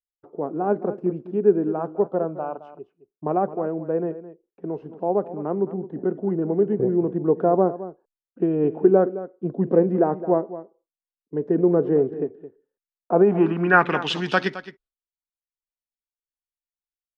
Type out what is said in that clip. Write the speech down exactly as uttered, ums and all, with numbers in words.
l'altra ti richiede dell'acqua per andarci, ma l'acqua è un bene che non si trova, che non hanno tutti, per cui nel momento in cui uno ti bloccava eh, quella in cui prendi l'acqua mettendo un agente, avevi eliminato la possibilità che